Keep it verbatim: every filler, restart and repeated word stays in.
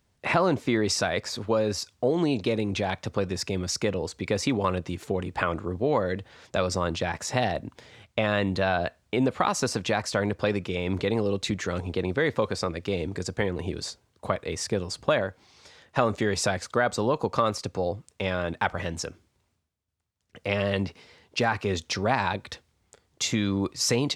Helen Fury Sykes was only getting Jack to play this game of Skittles because he wanted the forty pound reward that was on Jack's head. And uh, in the process of Jack starting to play the game, getting a little too drunk and getting very focused on the game, because apparently he was quite a Skittles player, Helen Fury Sykes grabs a local constable and apprehends him. And Jack is dragged to Saint